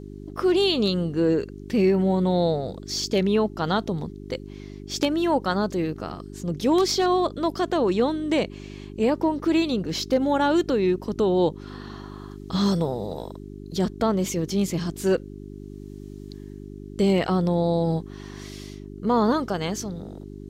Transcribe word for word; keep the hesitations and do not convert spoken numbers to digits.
クリーニングっていうものをしてみようかなと思って、してみようかなというか、その業者の方を呼んでエアコンクリーニングしてもらうということを、あの、やったんですよ、人生初。で、あの、まあなんかね、その、